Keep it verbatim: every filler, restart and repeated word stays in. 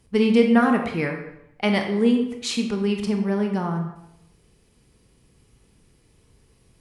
But he did not appear, and at length she believed him really gone.